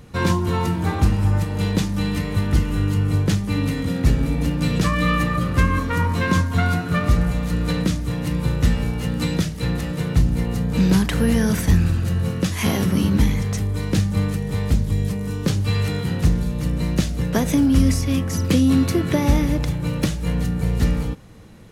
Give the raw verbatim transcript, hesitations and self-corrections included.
Not very often have we met, but the music's been too bad.